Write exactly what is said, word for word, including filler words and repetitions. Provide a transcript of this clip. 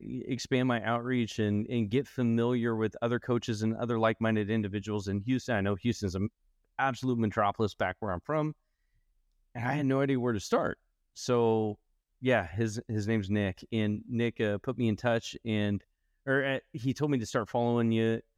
expand my outreach and, and get familiar with other coaches and other like-minded individuals in Houston. I know Houston's an absolute metropolis back where I'm from, and I had no idea where to start. So yeah, his, his name's Nick, and Nick uh, put me in touch, and, or uh, he told me to start following you